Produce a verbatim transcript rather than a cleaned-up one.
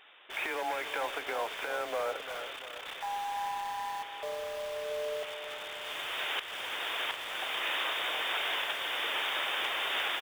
Kilo Mike Delta Golf, stand by.